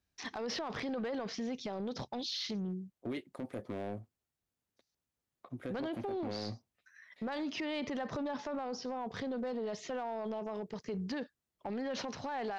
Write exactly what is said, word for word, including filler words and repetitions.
a reçu un prix Nobel en physique et un autre en chimie? Oui, complètement. complètement Bonne réponse. Complètement. Marie Curie était la première femme à recevoir un prix Nobel et la seule à en avoir remporté deux. En mille neuf cent trois, elle a